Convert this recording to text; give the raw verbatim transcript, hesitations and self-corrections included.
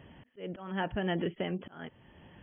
They don't happen at the same time.